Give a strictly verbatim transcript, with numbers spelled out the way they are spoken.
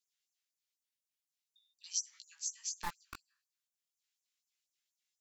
презентация статика